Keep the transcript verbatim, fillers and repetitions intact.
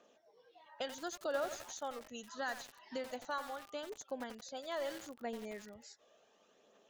Els dos colors són utilitzats des de fa molt temps com a ensenya dels ucraïnesos.